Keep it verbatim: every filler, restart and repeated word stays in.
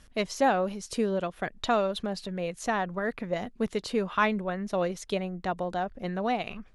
If so, his two little front toes must have made sad work of it, with the two hind ones always getting doubled up in the way.